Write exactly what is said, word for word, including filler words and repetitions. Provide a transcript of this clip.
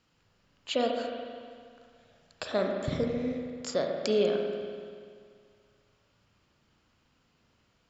Jack can paint the deer.